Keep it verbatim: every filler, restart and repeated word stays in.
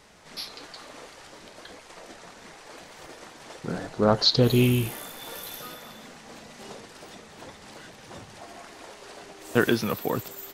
Right, rock steady. There isn't a fourth.